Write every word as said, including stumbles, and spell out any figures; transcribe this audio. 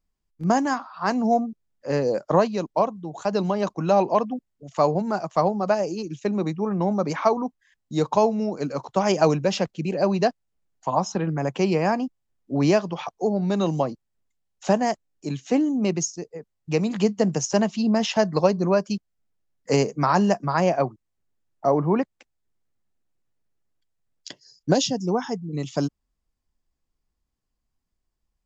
منع عنهم آه، ري الارض وخد الميه كلها لارضه. فهم فهم بقى ايه، الفيلم بيدور ان هم بيحاولوا يقاوموا الاقطاعي او الباشا الكبير قوي ده في عصر الملكيه يعني، وياخدوا حقهم من الميه. فانا الفيلم بس جميل جدا، بس انا في مشهد لغايه دلوقتي آه، معلق معايا قوي، اقوله لك. مشهد لواحد من الفلاحين